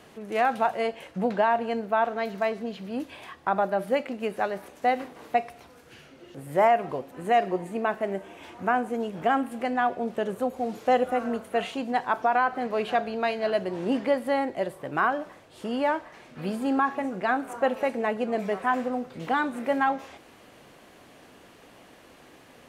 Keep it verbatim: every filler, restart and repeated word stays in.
Ja, Bulgarien war ich weiß nicht wie, aber das wirklich ist alles perfekt. Sehr gut, sehr gut. Sie machen wahnsinnig ganz genau Untersuchungen, perfekt mit verschiedenen Apparaten, wo ich habe in meinem Leben nie gesehen, erste Mal hier, wie sie machen, ganz perfekt, nach jeder Behandlung, ganz genau.